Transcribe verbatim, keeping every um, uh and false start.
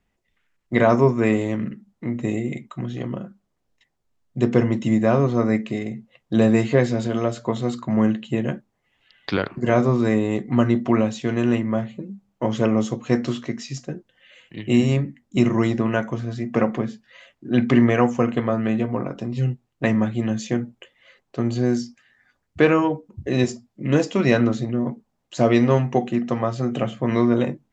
grado de de, ¿cómo se llama? De permitividad, o sea, de que le dejes hacer las cosas como él quiera, claro. grado de manipulación en la imagen, o sea, los objetos que existen, Ujú. y y ruido, una cosa así, pero, pues, el primero fue el que más me llamó la atención, la imaginación. Entonces, pero, es no estudiando, sino sabiendo un poquito más el trasfondo de la